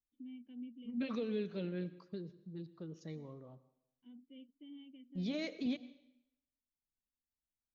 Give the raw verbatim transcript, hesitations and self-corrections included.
में कमी प्लेस कर बिल्कुल रही है। बिल्कुल बिल्कुल बिल्कुल सही बोल रहे हो आप। अब देखते हैं कैसा ये रहता है। ये